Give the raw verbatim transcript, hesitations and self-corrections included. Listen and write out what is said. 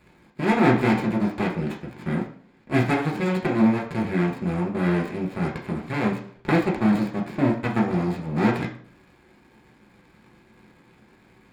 Another objection to this definition of truth is that it seems to mean what coherence now, whereas in fact coherence presupposes the truth of the laws of logic.